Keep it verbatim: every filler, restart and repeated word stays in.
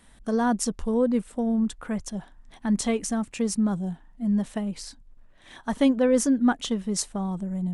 The lad's a poor deformed critter, and takes after his mother in the face. I think there isn't much of his father in him.